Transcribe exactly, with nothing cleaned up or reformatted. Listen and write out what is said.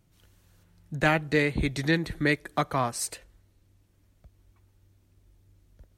That day he didn't make a cast.